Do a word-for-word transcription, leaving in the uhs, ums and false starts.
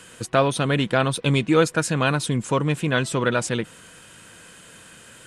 Estados americanos emitió esta semana su informe final sobre las elecciones.